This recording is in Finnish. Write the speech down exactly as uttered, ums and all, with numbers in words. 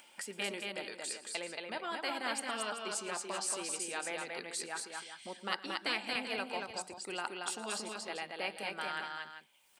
venyttelyksi. Eli me, me vaan tehdään staattisia, passiivisia venytyksiä, mutta mä itse henkilökohtaisesti kyllä suosittelen tekemään